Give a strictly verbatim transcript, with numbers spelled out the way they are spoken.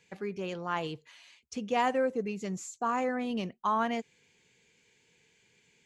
everyday life together through these inspiring and honest